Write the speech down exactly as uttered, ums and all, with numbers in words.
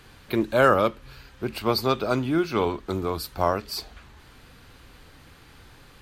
In Arab, which was not unusual in those parts.